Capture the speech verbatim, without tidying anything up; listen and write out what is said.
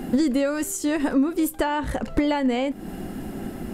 vidéo sur Movistar Planet.